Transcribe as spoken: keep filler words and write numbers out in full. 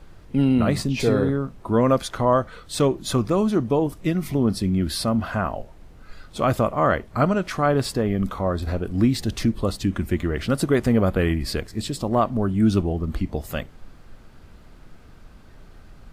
Mm, nice interior, sure. grown-up's car. So, so those are both influencing you somehow. So I thought, all right, I'm going to try to stay in cars that have at least a two plus two configuration. That's the great thing about that eighty-six. It's just a lot more usable than people think.